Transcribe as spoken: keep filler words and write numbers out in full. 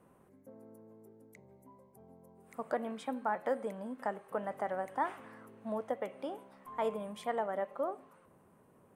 ఒక నిమిషం పాటు దీన్ని కలుపుకున్న తర్వాత మూత పెట్టి ఐదు నిమిషాల వరకు